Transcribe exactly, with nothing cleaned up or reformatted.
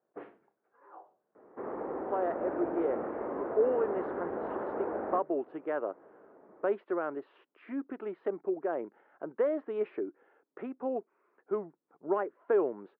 Player every year, we're all in this fantastic bubble together, based around this stupidly simple game. And there's the issue. People who write films